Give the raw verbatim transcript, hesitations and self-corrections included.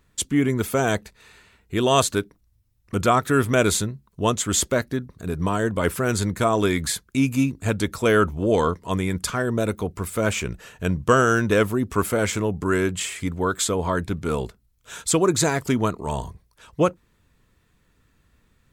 disputing the fact. He lost it. A doctor of medicine, once respected and admired by friends and colleagues, Iggy had declared war on the entire medical profession and burned every professional bridge he'd worked so hard to build. So what exactly went wrong? What